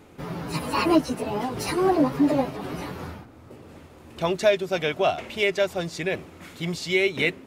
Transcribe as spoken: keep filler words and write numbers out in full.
싸매지더래요. 창문이 막 흔들렸다면서. 경찰 조사 결과 피해자 선 씨는 김 씨의 옛